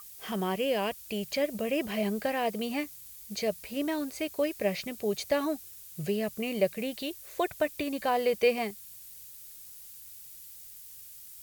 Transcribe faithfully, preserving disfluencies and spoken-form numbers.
हमारे art teacher बड़े भयंकर आदमी हैं। जब भी मैं उनसे कोई प्रश्न पूछता हूँ, वे अपनी लकड़ी की फुट पट्टी निकाल लेते हैं।